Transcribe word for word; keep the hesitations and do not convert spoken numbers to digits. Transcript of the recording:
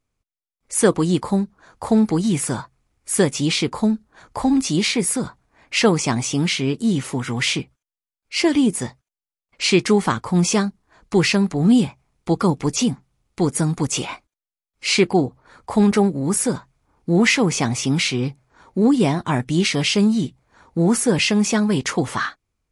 色不异空，空不异色，色即是空，空即是色，受想行识亦复如是。舍利子，是诸法空相，不生不灭，不垢不净，不增不减。是故空中无色，无受想行识，无眼耳鼻舌身意，无色声香味触法，